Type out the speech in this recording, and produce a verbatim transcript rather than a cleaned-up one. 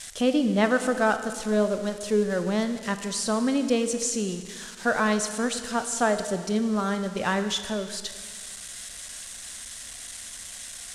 Katie never forgot the thrill that went through her when, after so many days of sea, her eyes first caught sight of the dim line of the Irish coast.